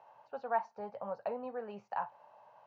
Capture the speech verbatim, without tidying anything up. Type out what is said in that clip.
was arrested and was only released after